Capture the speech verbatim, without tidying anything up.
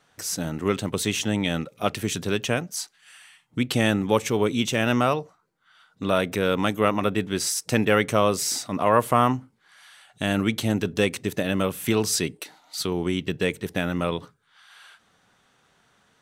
and real-time positioning and artificial intelligence. We can watch over each animal, like uh, my grandmother did with ten dairy cows on our farm. And we can detect if the animal feels sick. So we detect if the animal